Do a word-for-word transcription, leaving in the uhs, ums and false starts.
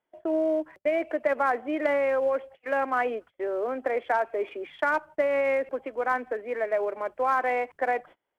De câteva zile oscilăm aici, între șase și șapte. Cu siguranță zilele următoare cred